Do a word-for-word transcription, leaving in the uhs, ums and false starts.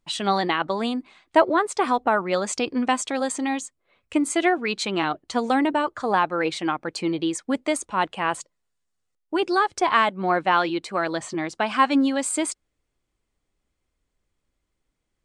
professional in Abilene that wants to help our real estate investor listeners, consider reaching out to learn about collaboration opportunities with this podcast. We'd love to add more value to our listeners by having you assist